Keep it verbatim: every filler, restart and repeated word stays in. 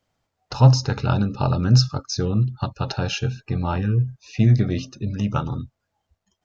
Trotz der kleinen Parlamentsfraktion hat Parteichef Gemayel viel Gewicht im Libanon.